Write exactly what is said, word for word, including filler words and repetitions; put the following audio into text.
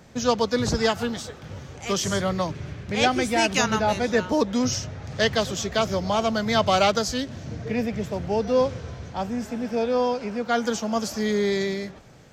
Νομίζω αποτέλεσε διαφήμιση Έχεις. το σημερινό. Μιλάμε για εβδομήντα πέντε πόντους έκαστος η κάθε ομάδα με μία παράταση. Κρίθηκε στον πόντο. Αυτή τη στιγμή θεωρώ οι δύο καλύτερες ομάδες στη...